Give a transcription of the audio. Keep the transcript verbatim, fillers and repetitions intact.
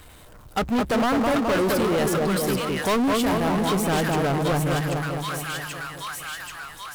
اپنی تمام تر پڑوسی ریاستوں سے قومی شاہراہوں کے ساتھ جڑا ہوا ہے۔